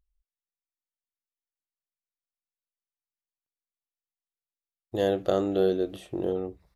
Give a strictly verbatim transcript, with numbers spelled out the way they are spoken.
Yani ben de öyle düşünüyorum.